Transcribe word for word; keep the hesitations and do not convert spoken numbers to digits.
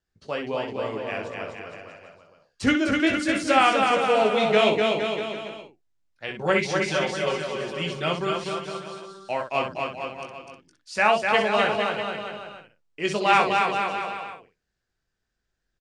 play well the way as well. To the defensive side of football we go. And brace yourselves because these numbers are ugly. South Carolina is allowed